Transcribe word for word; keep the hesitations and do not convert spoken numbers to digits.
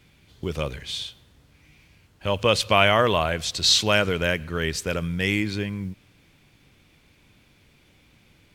with others. Help us by our lives to slather that grace, that amazing